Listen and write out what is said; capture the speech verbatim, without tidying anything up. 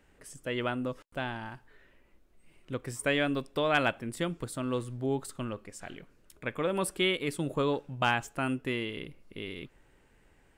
que se está llevando esta, lo que se está llevando toda la atención, pues son los bugs con lo que salió. Recordemos que es un juego bastante eh,